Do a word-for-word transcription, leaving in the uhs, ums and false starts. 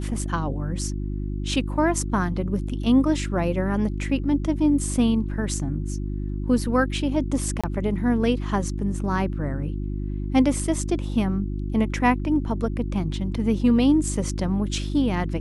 office hours, she corresponded with the English writer on the treatment of insane persons, whose work she had discovered in her late husband's library, and assisted him in attracting public attention to the humane system which he advocated.